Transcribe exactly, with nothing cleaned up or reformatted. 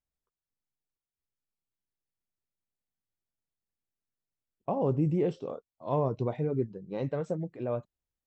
اه دي دي قشطه، اه تبقى حلوه جدا. يعني انت مثلا ممكن لو